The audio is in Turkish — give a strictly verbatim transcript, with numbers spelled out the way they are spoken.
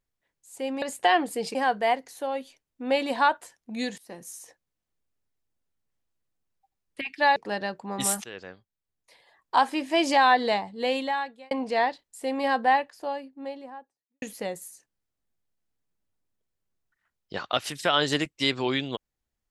Semih ister misin? Şiha Berksoy, Melihat Gürses. Tekrarları okumama. İsterim. Afife Jale, Leyla Gencer, Semiha Berksoy, Melihat Gürses. Ya Afife Angelik diye bir oyun var.